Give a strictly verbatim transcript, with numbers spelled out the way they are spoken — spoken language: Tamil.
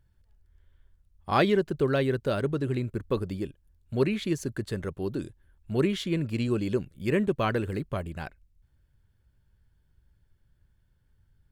ஆயிரத்து தொள்ளாயிரத்து அறுபதுகளின் பிற்பகுதியில் மொரீஷியஸுக்குச் சென்றபோது மொரீஷியன் கிரியோலிலும் இரண்டு பாடல்களைப் பாடினார்.